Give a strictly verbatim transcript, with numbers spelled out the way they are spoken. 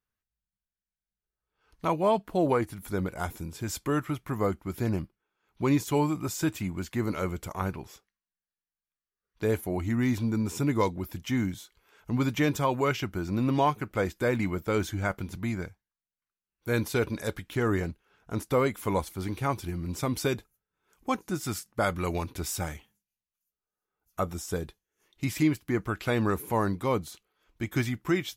Now while Paul waited for them at Athens, his spirit was provoked within him, when he saw that the city was given over to idols. Therefore he reasoned in the synagogue with the Jews, and with the Gentile worshippers, and in the marketplace daily with those who happened to be there. Then certain Epicurean and Stoic philosophers encountered him, and some said, "What does this babbler want to say?" Others said, "He seems to be a proclaimer of foreign gods, because he preached